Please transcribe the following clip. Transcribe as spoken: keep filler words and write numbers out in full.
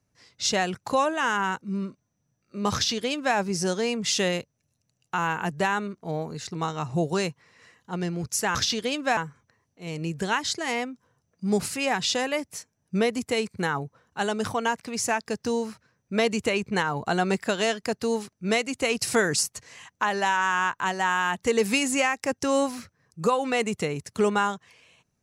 שעל כל המכשירים והאביזרים שהאדם, או יש לומר ההורה הממוצע, מכשירים והנדרש להם, מופיע שלט Meditate Now. על המכונת כביסה כתוב Meditate Now. על המקרר כתוב Meditate First. על, ה, על הטלוויזיה כתוב Go Meditate. כלומר,